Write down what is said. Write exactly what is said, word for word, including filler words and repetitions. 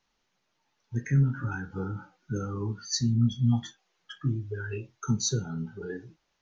The camel driver, though, seemed not to be very concerned with it.